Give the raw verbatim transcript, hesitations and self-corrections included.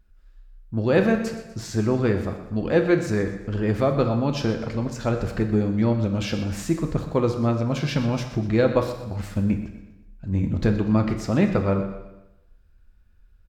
מורעבת זה לא רעבה. מורעבת זה רעבה ברמות שאת לא מצליחה לתפקד ביום יום, זה משהו שמעסיק אותך כל הזמן, זה משהו שממש פוגע בך גופנית. אני נותן דוגמה קיצונית, אבל